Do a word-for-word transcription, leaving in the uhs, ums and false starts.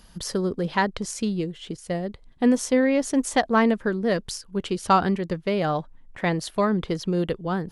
"Absolutely had to see you," she said, and the serious and set line of her lips, which he saw under the veil, transformed his mood at once.